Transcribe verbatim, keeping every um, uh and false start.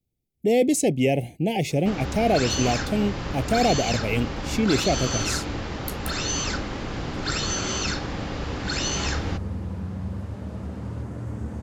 Ɗaya bisa biyar na ashirin a tara da talatin a tara da arba'in shi ne sha takwas.